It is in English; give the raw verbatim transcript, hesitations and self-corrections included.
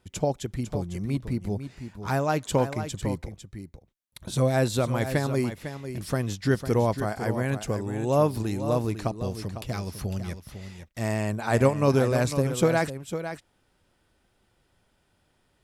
You talk to people talk and you, to meet people. you meet people. I like talking, I like to, talking people. to people. So as, uh, so my, as family uh, my family and friends drifted friends off, drifted I, I ran into I, a I ran lovely, into a lovely couple, lovely from, couple California. from California. And I don't know their, last, know name, their so last name, so it actually...